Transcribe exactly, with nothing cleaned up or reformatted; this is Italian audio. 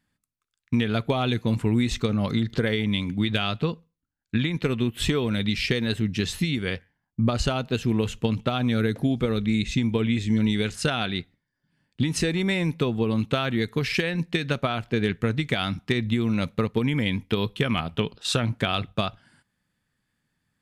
nella quale confluiscono il training guidato, l'introduzione di scene suggestive basate sullo spontaneo recupero di simbolismi universali, l'inserimento volontario e cosciente da parte del praticante di un proponimento chiamato Sankalpa.